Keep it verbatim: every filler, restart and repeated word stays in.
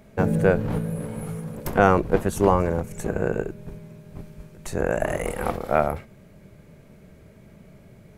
enough to, um, if it's long enough to, to, you know, uh,